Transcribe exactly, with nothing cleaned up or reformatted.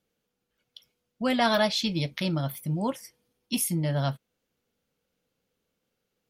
Walaɣ Racid yeqqim ɣef tmurt, isenned ɣef uɣrab.